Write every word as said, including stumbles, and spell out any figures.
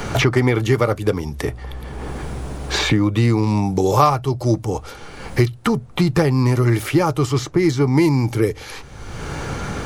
Ciò che emergeva rapidamente. Si udì un boato cupo e tutti tennero il fiato sospeso mentre,